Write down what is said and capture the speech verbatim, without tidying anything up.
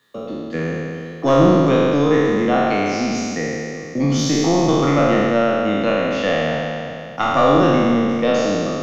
Qualunque attore ti dirà che esiste un secondo prima di entrare, di entrare in scena, ha paura di dimenticarsi